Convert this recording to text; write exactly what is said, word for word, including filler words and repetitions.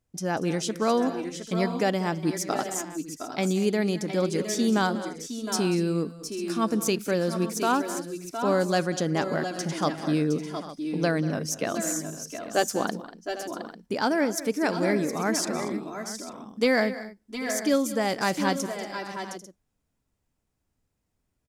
into that leadership role, and you're going to have weak spots. And you either need to build your team up to compensate for those weak spots or leverage a network to help you learn those skills. That's one. The other is figure out where you are strong. There are skills that I've had to